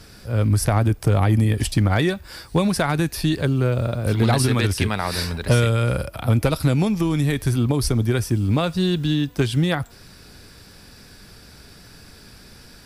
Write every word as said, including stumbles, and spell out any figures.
مساعدة عينية اجتماعية ومساعدة في العودة المدرسية. كما العودة المدرسية. آه انطلقنا منذ نهاية الموسم الدراسي الماضي بتجميع